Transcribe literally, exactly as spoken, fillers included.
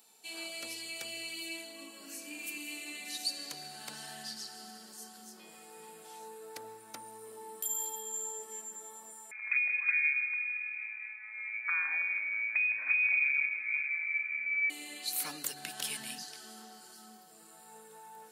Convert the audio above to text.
From the beginning,